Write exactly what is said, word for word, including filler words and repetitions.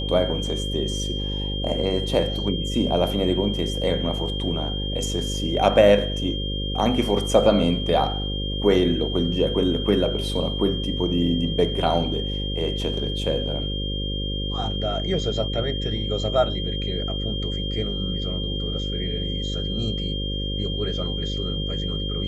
eh, con se stessi. Eh, certo, quindi sì, alla fine dei conti è è una fortuna essersi aperti anche forzatamente a quello, quel, ge- quel- quella persona, quel tipo di, di background, eccetera, eccetera. Guarda, io so esattamente di cosa parli perché appunto finché non mi sono dovuto trasferire negli Stati Uniti, io pure sono cresciuto in un paesino di provincia